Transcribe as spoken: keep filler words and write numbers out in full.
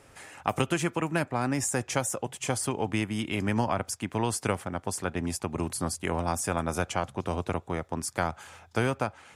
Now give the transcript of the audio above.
A protože podobné plány se čas od času objeví i mimo arabský poloostrov, naposledy místo budoucnosti ohlásila na začátku tohoto roku japonská Toyota,